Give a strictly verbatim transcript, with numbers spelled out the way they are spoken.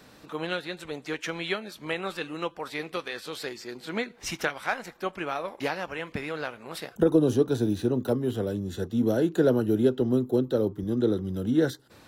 cinco mil novecientos veintiocho millones, menos del uno por ciento de esos seiscientos mil. Si trabajara en el sector privado, ya le habrían pedido la renuncia. Reconoció que se le hicieron cambios a la iniciativa y que la mayoría tomó en cuenta la opinión de las minorías.